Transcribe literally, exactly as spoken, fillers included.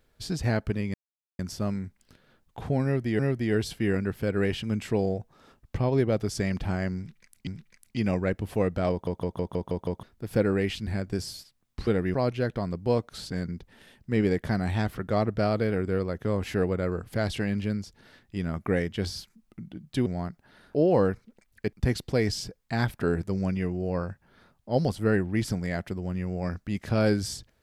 This is happening in some corner of the of the Earth sphere under Federation control, probably about the same time, you know, right before about the Federation had this whatever project on the books, and maybe they kind of half forgot about it, or they're like, oh, sure, whatever, faster engines, you know, great, just do what you want. Or it takes place after the One-Year War, almost very recently after the One-Year War, because